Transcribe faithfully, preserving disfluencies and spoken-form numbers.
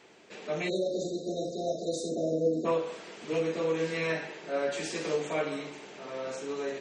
Tam nejde o to, že by to nechtěla trestu, ale bylo by to, bylo by to ode mě čistě troufalý, jestli to tady